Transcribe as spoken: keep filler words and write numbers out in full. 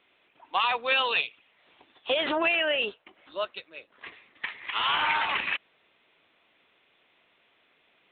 My Willie. His wheelie. Look at me. Ah!